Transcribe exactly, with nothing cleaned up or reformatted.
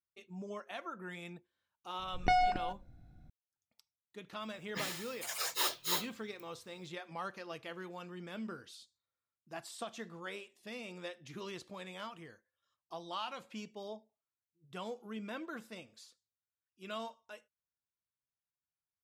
it more evergreen. Um, you know, good comment here by Julia. We do forget most things, yet mark it like everyone remembers. That's such a great thing that Julia's pointing out here. A lot of people don't remember things. You know, I,